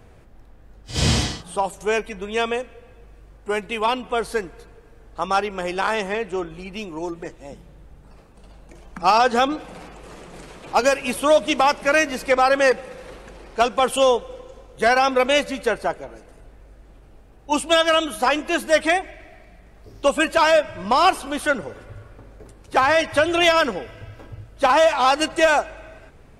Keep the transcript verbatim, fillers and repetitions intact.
Software की दुनिया में इक्कीस परसेंट हमारी महिलाएं हैं जो लीडिंग रोल में हैं। आज हम अगर इसरो की बात करें, जिसके बारे में कल परसों जयराम रमेश जी चर्चा कर रहे थे, उसमें अगर हम साइंटिस्ट देखें तो फिर चाहे मार्स मिशन हो, चाहे चंद्रयान हो, चाहे आदित्य